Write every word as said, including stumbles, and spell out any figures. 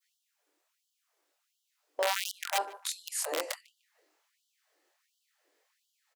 ラッキーセ。